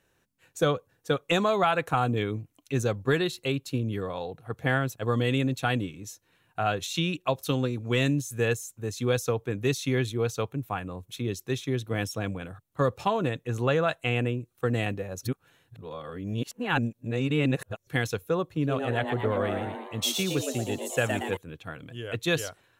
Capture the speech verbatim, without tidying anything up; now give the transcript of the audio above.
So, so Emma Raducanu is a British eighteen-year-old. Her parents are Romanian and Chinese. Uh, she ultimately wins this, this U S Open, this year's U S Open final. She is this year's Grand Slam winner. Her opponent is Leylah Annie Fernandez. Parents are Filipino and Ecuadorian, and she was seeded seventy-fifth in the tournament. Yeah, it just, yeah.